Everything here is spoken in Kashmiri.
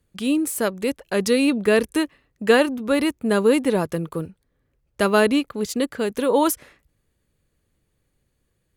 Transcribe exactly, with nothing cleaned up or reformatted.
گیٖنۍ سپدتھ عجٲیب گر تہٕ گرد بٔرتھ نوٲدۍ راتن کن، توٲریخ وٕچھنہٕ خٲطرٕ اوس